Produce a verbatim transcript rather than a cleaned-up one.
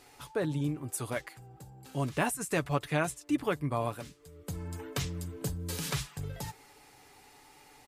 nach Berlin und zurück. Und das ist der Podcast Die Brückenbauerin.